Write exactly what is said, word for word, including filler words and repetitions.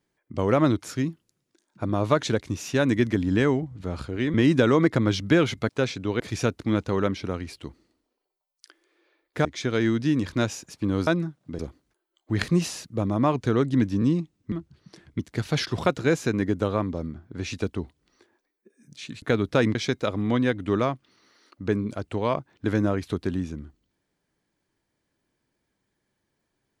בעולם הנוצרי, המאבק של הכנסייה נגד גלילאו ואחרים מעיד על עומק המשבר שפקדה שדורש קריסת תמונת העולם של אריסטו. כאן, בהקשר היהודי, נכנס ספינוזה. הוא הכניס במאמר תיאולוגי מדיני מתקפה שלוחת רסן נגד הרמב"ם ושיטתו. שיקד אותה עם רשת הרמוניה גדולה בין התורה לבין האריסטוטליזם.